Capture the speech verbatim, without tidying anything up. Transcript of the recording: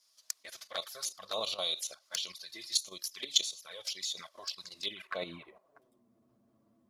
Этот процесс продолжается, о чем свидетельствуют встречи, состоявшиеся на прошлой неделе в Каире.